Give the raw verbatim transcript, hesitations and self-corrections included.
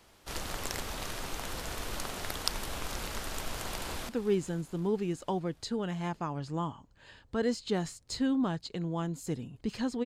The reasons the movie is over two and a half hours long, but it's just too much in one sitting because we